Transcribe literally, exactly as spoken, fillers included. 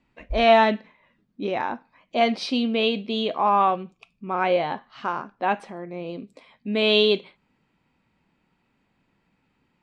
And yeah, and she made the um Maya, ha, that's her name, made